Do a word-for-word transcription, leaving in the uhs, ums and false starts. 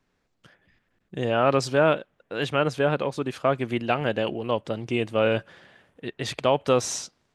Ja, das wäre, ich meine, es wäre halt auch so die Frage, wie lange der Urlaub dann geht, weil ich glaube, dass